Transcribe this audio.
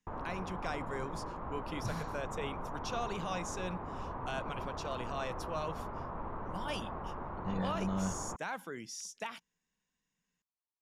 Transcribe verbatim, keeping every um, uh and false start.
Angel Gabriels, Will Cusack at thirteenth. Charlie Hyson, uh, managed by Charlie High at twelfth. Mike, yeah, Mike no. Stavrou, stat.